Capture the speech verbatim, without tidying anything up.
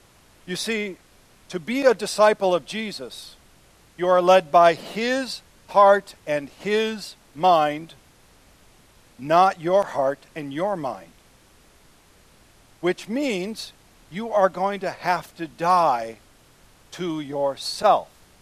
You see, to be a disciple of Jesus, you are led by His heart and His mind, not your heart and your mind. Which means you are going to have to die to yourself.